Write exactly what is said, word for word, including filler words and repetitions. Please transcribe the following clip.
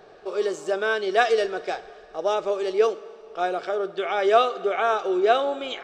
إلى الزمان لا إلى المكان، أضافه إلى اليوم، قال خير الدعاء دعاء يوم